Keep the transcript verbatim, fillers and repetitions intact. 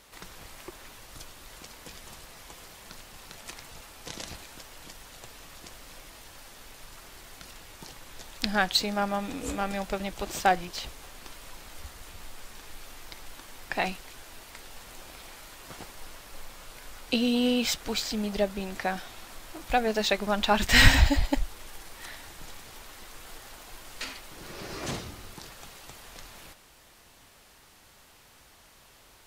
Aha, czyli mam, mam, mam ją pewnie podsadzić. Okej. Okay. I spuści mi drabinkę. Prawie też jak w Uncharted.